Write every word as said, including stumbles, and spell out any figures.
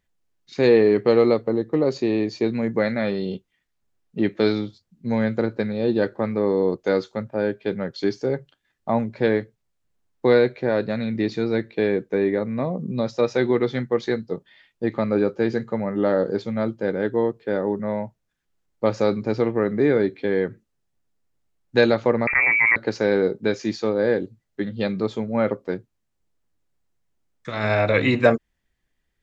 Sí, pero la película sí, sí es muy buena y, y pues muy entretenida y ya cuando te das cuenta de que no existe, aunque puede que hayan indicios de que te digan no, no estás seguro cien por ciento. Y cuando ya te dicen como la, es un alter ego, queda uno bastante sorprendido y que de la forma en la que se deshizo de él, fingiendo su muerte. Claro, y también